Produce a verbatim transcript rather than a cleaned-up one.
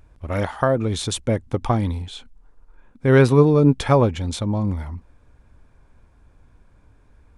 but I hardly suspect the Pineys. There is little intelligence among them.